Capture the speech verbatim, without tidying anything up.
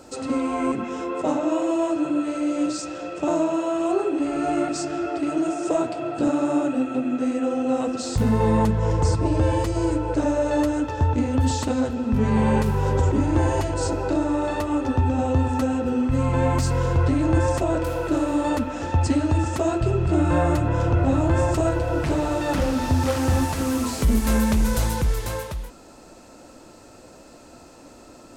Falling leaves, falling leaves, till the fucking dawn in the middle of the song. Speak down in a sudden rain, streets of dawn and all of families. Till the fucking dawn, till the fucking dawn, all the fucking dawn and the world can see.